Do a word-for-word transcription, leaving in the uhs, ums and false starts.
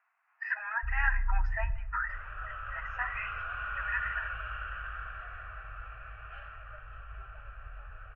Son notaire lui conseille d'épouser la seule fille de Bluffeur.